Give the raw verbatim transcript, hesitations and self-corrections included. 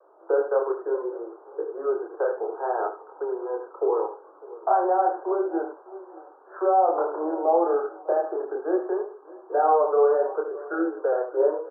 best opportunity that you as a tech will have cleaning this coil. All right, now I've slid this shroud with the new motor back into position. Now I'll go ahead and put the screws back in.